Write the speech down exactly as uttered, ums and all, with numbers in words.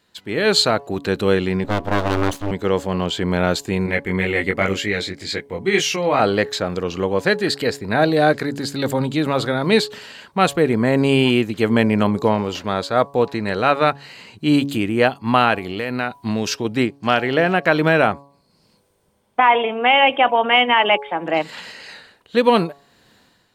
πι ες, ακούτε το ελληνικό πρόγραμμα στο μικρόφωνο σήμερα στην επιμέλεια και παρουσίαση της εκπομπής ο Αλέξανδρος Λογοθέτης και στην άλλη άκρη της τηλεφωνικής μας γραμμής μας περιμένει η ειδικευμένη νομικός μας από την Ελλάδα η κυρία Μαριλένα Μουσχουντή. Μαριλένα, καλημέρα. Καλημέρα και από μένα, Αλέξανδρε. Λοιπόν,